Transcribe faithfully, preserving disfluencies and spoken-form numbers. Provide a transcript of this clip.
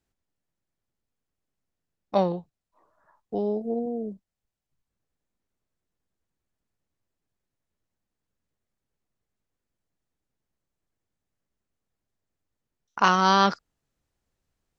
어. 오. 아,